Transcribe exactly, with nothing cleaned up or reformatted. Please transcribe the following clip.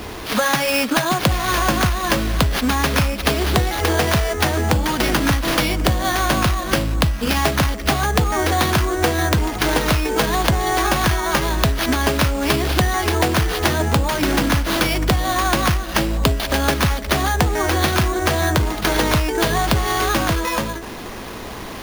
Твои глаза, навеки светло, это будет навсегда. Я так тону, тону, тону в твоих глазах. Смотрю и знаю, мы с тобою навсегда. Что так тону, тону, тону в твоих глазах.